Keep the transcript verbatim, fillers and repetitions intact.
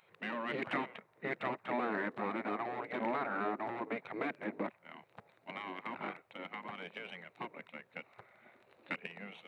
You know, right, you talked, you talked to Larry about it. I don't want to get a letter. I don't want to be commended, but... No. Well, now, how about, uh, how about his using it publicly? Could, could he use